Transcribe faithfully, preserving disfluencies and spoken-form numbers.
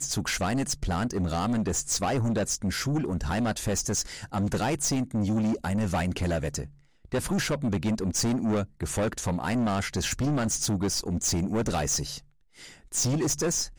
Zug Schweinitz plant im Rahmen des zweihundertsten Schul- und Heimatfestes am dreizehnten Juli eine Weinkellerwette. Der Frühschoppen beginnt um zehn Uhr, gefolgt vom Einmarsch des Spielmannszuges um zehn Uhr dreißig. Ziel ist es,